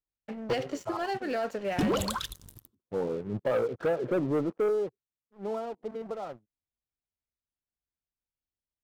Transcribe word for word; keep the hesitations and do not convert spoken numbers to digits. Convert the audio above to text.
Deve ter sido maravilhosa a viagem. Foi, não, quer, quer dizer, você não é como um Brasil.